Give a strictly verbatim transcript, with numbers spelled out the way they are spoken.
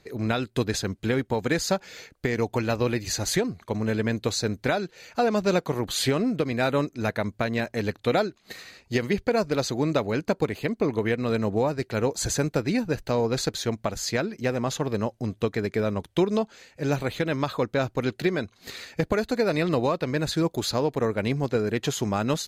un alto desempleo y pobreza, pero con la dolarización como un elemento central, además de la corrupción, dominaron la campaña electoral. Y en vísperas de la segunda vuelta, por ejemplo, el gobierno de Noboa declaró sesenta días de estado de excepción parcial y además ordenó un toque de queda nocturno en las regiones más golpeadas por el crimen. Es por esto que Daniel Noboa también ha sido acusado por organismos de derechos humanos